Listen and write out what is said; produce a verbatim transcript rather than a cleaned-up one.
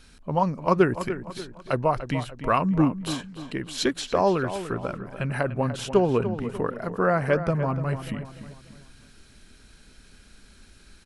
Among other things, I bought these brown boots, gave six dollars for them, and had one stolen before ever I had them on my feet.